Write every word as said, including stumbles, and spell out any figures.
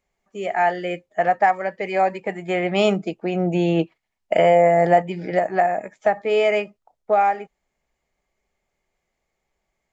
alle, alla tavola periodica degli elementi, quindi eh, la, la, la, sapere quali